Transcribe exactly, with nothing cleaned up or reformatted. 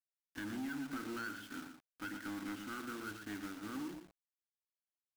Temien parlar-se, perquè el ressò de la seva veu